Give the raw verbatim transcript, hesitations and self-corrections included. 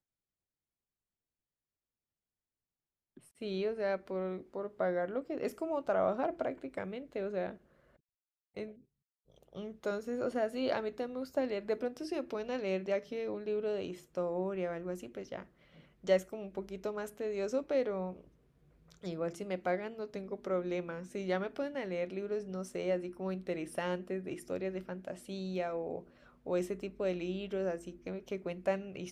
Sí, o sea, por, por pagar lo que... Es como trabajar prácticamente, o sea. en- entonces, o sea, sí, a mí también me gusta leer. De pronto si me pueden a leer ya que un libro de historia o algo así, pues ya, ya es como un poquito más tedioso, pero igual si me pagan no tengo problema. Si ya me pueden a leer libros, no sé, así como interesantes, de historias de fantasía o, o ese tipo de libros, así que, que cuentan